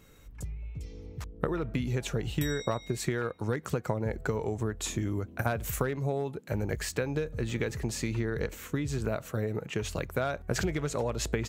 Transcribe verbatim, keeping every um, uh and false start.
Right where the beat hits right here, drop this here, right click on it, go over to add frame hold and then extend it. As you guys can see here, it freezes that frame just like that. That's going to give us a lot of space